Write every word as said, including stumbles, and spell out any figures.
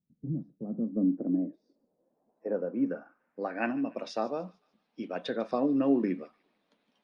Unes plates d'entremès. Era de vida, la gana m'apressava i vaig agafar una oliva.